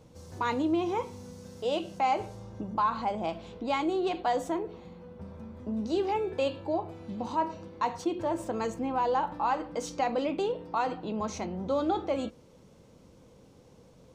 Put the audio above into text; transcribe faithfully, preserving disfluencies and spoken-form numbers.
पानी में है, एक पैर बाहर है, यानी ये पर्सन गिव एंड टेक को बहुत अच्छी तरह समझने वाला और स्टेबिलिटी और इमोशन दोनों तरीके